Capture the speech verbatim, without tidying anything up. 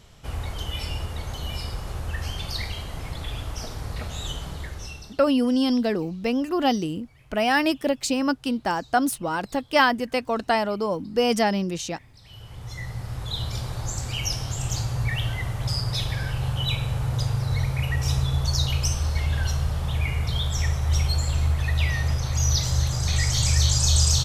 Auto ಯೂನಿಯನ್‌ಗಳು ಬೆಂಗ್ಳೂರಲ್ಲಿ ಪ್ರಯಾಣಿಕ್ರ ಕ್ಷೇಮಕ್ಕಿಂತ ತಮ್ ಸ್ವಾರ್ಥಕ್ಕೇ ಆದ್ಯತೆ ಕೊಡ್ತಾ ಇರೋದು ಬೇಜಾರಿನ್ ವಿಷ್ಯ.